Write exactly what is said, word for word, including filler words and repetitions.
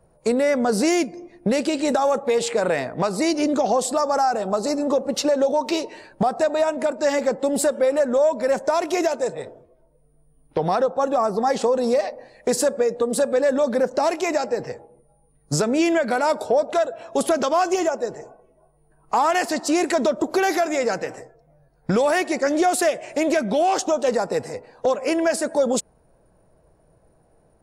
इन्हें मजीद नेकी की दावत पेश कर रहे हैं, मजीद इनको हौसला बढ़ा रहे हैं, मजीद इनको पिछले लोगों की बातें बयान करते हैं कि तुमसे पहले लोग गिरफ्तार किए जाते थे, तुम्हारे ऊपर जो आजमाइश हो रही है इससे तुमसे पहले लोग गिरफ्तार किए जाते थे, जमीन में गड्ढा खोदकर उस पर दबा दिए जाते थे, आड़े से चीर कर दो टुकड़े कर दिए जाते थे, लोहे की कंगियों से इनके गोश्त नोचे जाते थे, और इनमें से कोई